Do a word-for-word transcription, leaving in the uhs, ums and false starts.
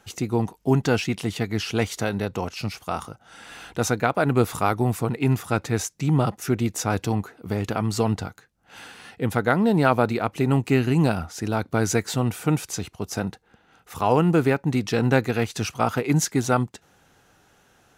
Berechtigung unterschiedlicher Geschlechter in der deutschen Sprache. Das ergab eine Befragung von Infratest D I M A P für die Zeitung Welt am Sonntag. Im vergangenen Jahr war die Ablehnung geringer, sie lag bei sechsundfünfzig Prozent. Frauen bewerten die gendergerechte Sprache insgesamt